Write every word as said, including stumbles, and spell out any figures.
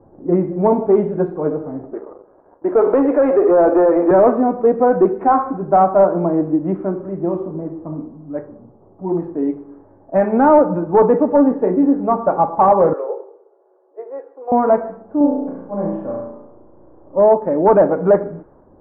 is one page destroys a science paper. Because basically, the, uh, the, in the original paper, they cut the data differently. They also made some like poor mistakes. And now, the, what they propose is say this is not a, a power law. This is more like two exponential. Okay, whatever. Like